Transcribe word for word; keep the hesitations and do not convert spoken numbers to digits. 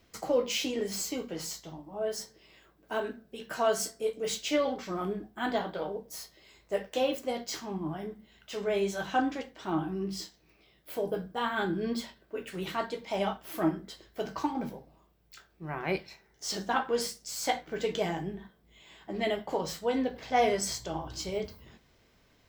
It's called Sheila's Superstars um, because it was children and adults that gave their time to raise a hundred pounds for the band, which we had to pay up front for the carnival. Right. So that was separate again. And then, of course, when the players started,